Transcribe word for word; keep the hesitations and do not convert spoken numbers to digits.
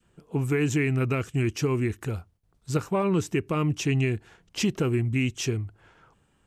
obvezuje i nadahnjuje čovjeka. Zahvalnost je pamćenje čitavim bićem.